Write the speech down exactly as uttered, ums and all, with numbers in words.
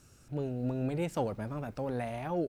มึงมึงไม่ได้โสดมาตั้งแต่ต้นแล้ว